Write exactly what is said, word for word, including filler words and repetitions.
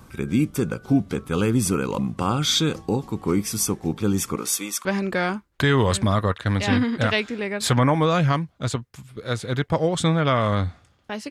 kredite da kupe televizore, lampaše, oko kojih su se okupljali skoro svi. Hvad han gør. Det er jo også meget godt, kan man sige. Ja, det er ja. rigtig lækkert. Så hvornår møder I ham? Altså, altså, er det et par år siden, eller... Faktisk